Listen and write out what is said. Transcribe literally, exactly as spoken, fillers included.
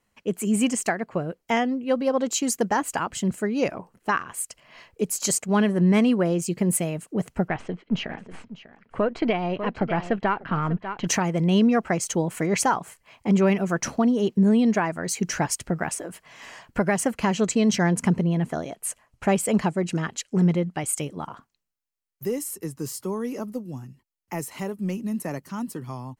It's easy to start a quote, and you'll be able to choose the best option for you fast. It's just one of the many ways you can save with Progressive Insurance. Quote today quote at progressive dot com to try the Name Your Price tool for yourself and join over twenty-eight million drivers who trust Progressive. Progressive Casualty Insurance Company and Affiliates. Price and coverage match limited by state law. This is the story of the one. As head of maintenance at a concert hall,